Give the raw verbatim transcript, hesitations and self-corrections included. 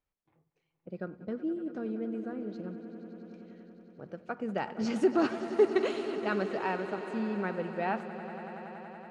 Elle était comme, ben oui, ton human design. J'étais comme, what the fuck is that? Je sais pas. Là, elle m'a sorti My Body Graph.